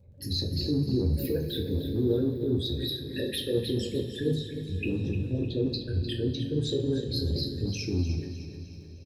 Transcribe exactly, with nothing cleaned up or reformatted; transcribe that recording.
This is a simple and flexible online process. Expert instructors, engaging content, and twenty-four seven access ensured.